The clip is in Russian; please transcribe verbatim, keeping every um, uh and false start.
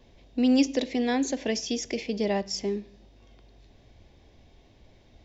министр финансов российской федерации